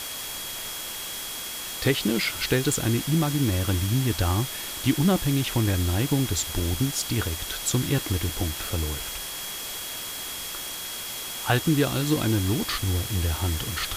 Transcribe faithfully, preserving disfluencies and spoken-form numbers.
Technisch stellt es eine imaginäre Linie dar, die unabhängig von der Neigung des Bodens direkt zum Erdmittelpunkt verläuft. Halten wir also eine Lotschnur in der Hand und